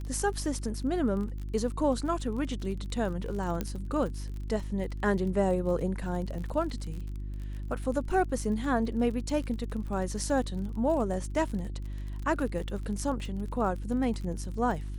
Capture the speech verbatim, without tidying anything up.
The subsistence minimum is of course not a rigidly determined allowance of goods, definite and invariable in kind and quantity, but for the purpose in hand it may be taken to comprise a certain, more or less definite, aggregate of consumption required for the maintenance of life.